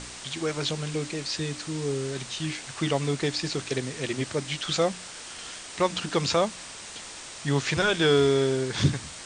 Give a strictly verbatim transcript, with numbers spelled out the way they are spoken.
Je dis ouais vas-y emmène-le au K F C et tout, euh, elle kiffe. Du coup il l'a emmené au K F C sauf qu'elle aimait, elle aimait pas du tout ça. Plein de trucs comme ça. Et au final, euh...